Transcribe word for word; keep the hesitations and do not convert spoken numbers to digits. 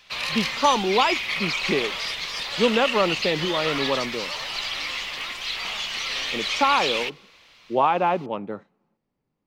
become like these kids, you'll never understand who I am and what I'm doing. And a child, wide-eyed wonder.